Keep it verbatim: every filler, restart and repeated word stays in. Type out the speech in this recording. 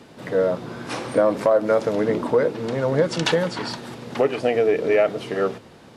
Uh, down five nothing, we didn't quit, and you know we had some chances. What did you think of the, the atmosphere?